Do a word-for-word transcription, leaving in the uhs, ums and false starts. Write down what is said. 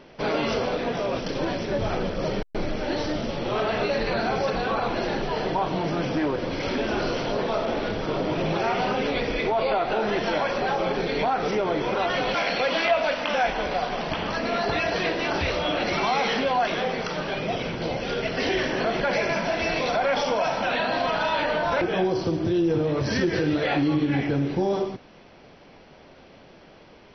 Мах нужно сделать. Вот так, умница. Мах делай сразу. Поделай кидай туда. Мах делай. Расскажи. Хорошо. Руководством тренера Светина и Ирины Пенко